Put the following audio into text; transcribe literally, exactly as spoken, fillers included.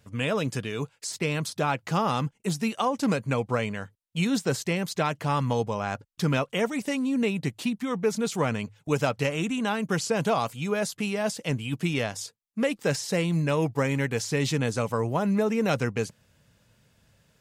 mailing to do, Stamps dot com is the ultimate no-brainer. Use the Stamps dot com mobile app to mail everything you need to keep your business running with up to eighty-nine percent off U S P S and U P S. Make the same no-brainer decision as over one million other businesses.